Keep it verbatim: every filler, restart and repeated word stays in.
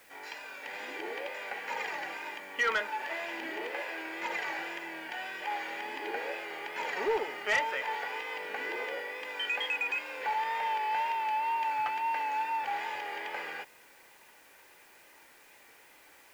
Human. Ooh, fancy.